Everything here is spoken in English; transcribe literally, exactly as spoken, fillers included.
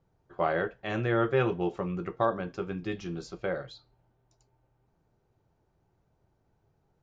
required, and they are available from the Department of Indigenous Affairs.